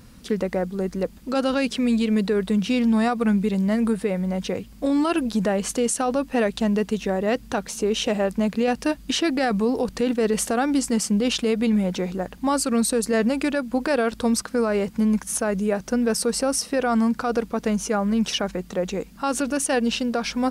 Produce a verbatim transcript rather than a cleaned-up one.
şəkildə qəbul edilib. Qadağa iki min iyirmi dördüncü il noyabrın birindən qüvvəyə minəcək. Onlar qida istehsalı, pərakəndə ticarət, taksi, şəhər nəqliyyatı, işə qəbul, otel və restoran biznesində işləyə bilməyəcəklər. Mazurun sözlərinə görə bu qərar Tomsk vilayətinin iqtisadiyyatın və sosial sferanın kadr potensialını inkişaf etdirəcək. Hazırda sərnişin daşıma